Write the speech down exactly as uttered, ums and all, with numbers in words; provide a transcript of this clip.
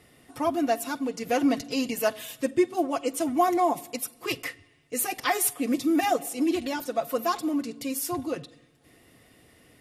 The problem that's happened with development aid is that the people, it's a one-off, it's quick. It's like ice cream, it melts immediately after, but for that moment it tastes so good.